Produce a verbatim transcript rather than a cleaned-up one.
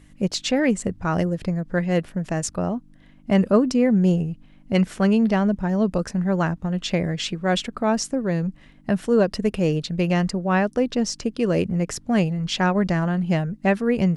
"It's Cherry," said Polly, lifting up her head from Fesquel. "And oh dear me!" And flinging down the pile of books in her lap on a chair, she rushed across the room and flew up to the cage and began to wildly gesticulate and explain and shower down on him every